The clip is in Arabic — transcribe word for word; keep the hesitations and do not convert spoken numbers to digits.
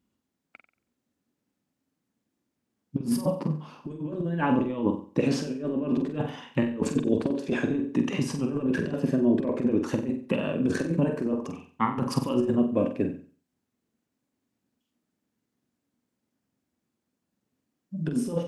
بالضبط آه، وبرضه نلعب رياضة، تحس الرياضة برضه كده يعني لو في ضغوطات في حاجات تحس إن الرياضة بتخفف الموضوع كده، بتخلّيك بتخلّيك مركّز أكتر، عندك صفاء ذهن أكبر كده. بالضبط.